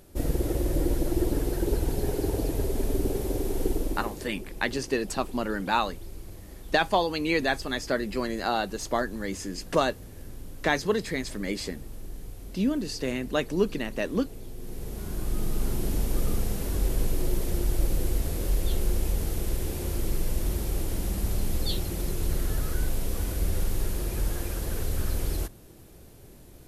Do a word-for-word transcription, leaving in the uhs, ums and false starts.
I don't think. I just did a Tough Mudder in Bali. That following year, that's when I started joining uh, the Spartan races. But, guys, what a transformation. Do you understand? Like, looking at that, look.